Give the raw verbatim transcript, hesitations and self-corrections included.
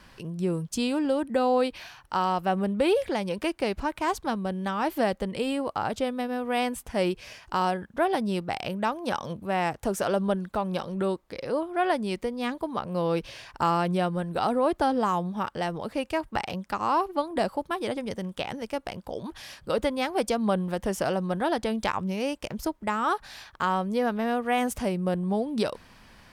giường chiếu lứa đôi. À, và mình biết là những cái kỳ podcast mà mình nói về tình yêu ở trên Memorance thì uh, rất là nhiều bạn đón nhận, và thực sự là mình còn nhận được kiểu rất là nhiều tin nhắn của mọi người uh, nhờ mình gỡ rối tơ lòng, hoặc là mỗi khi các bạn có vấn đề khúc mắc gì đó trong chuyện tình cảm thì các bạn cũng gửi tin nhắn về cho mình, và thực sự là mình rất là trân trọng những cái cảm xúc đó. Uh, nhưng mà Memorance thì mình muốn giữ